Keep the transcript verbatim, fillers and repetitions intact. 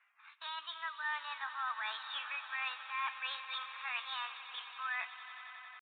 Standing alone in the hallway, she regrets not raising her hands before